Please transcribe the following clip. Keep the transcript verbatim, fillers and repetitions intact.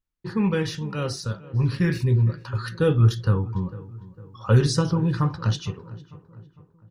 Эхэн байшингаас үнэхээр л нэгэн тохитой буйртай өвгөн хоёр залуугийн хамт гарч ирэв.